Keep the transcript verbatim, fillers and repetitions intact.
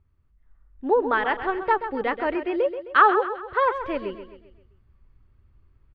ମୁଁ ମାରାଥନଟା ପୂରା କରିଦେଲି ଆଉ ଫାଷ୍ଟ ହେଲି।